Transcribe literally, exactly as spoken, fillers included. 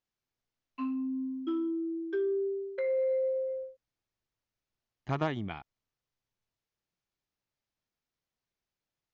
ただいま。